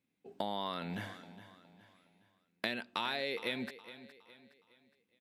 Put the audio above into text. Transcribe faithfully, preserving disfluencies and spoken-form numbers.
on, and I am